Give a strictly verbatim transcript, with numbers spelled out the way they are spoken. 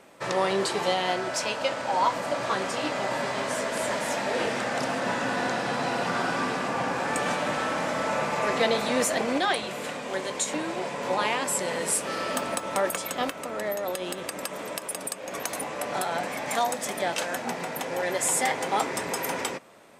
I'm going to then take it off the punty, hopefully successfully. We're going to use a knife where the two glasses are temporarily uh, held together. We're going to set up